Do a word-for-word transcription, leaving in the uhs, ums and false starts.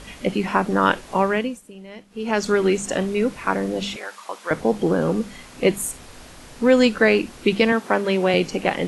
If you have not already seen it, he has released a new pattern this year called Ripple Bloom. It's really great, beginner-friendly way to get into